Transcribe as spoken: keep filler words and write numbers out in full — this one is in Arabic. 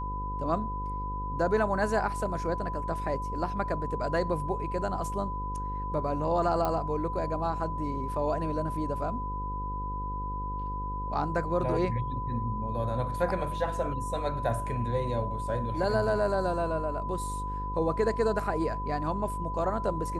تمام. ده بلا منازع احسن مشويات انا اكلتها في حياتي. اللحمه كانت بتبقى دايبه في بقي كده، انا اصلا ببقى اللي هو لا لا لا بقول لكم يا جماعه حد يفوقني من اللي انا فيه ده، فاهم. وعندك برضو لا ايه. جميل جدا الموضوع ده. انا كنت فاكر مفيش احسن من السمك بتاع اسكندريه وبورسعيد لا والحاجات لا لا دي. لا لا لا لا لا لا بص، هو كده كده ده حقيقه، يعني هم في مقارنه باسكندريه